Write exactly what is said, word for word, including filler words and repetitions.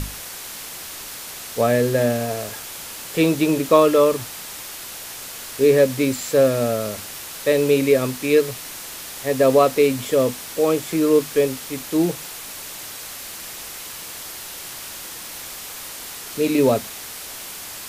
While uh, changing the color, we have this uh, ten milliampere and a wattage of zero point zero two two milliwatt.